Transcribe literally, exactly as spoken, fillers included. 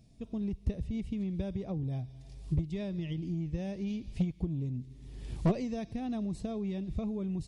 للتأفيف من باب أولى بجامع الإيذاء في كل، وإذا كان مساويا فهو المساوي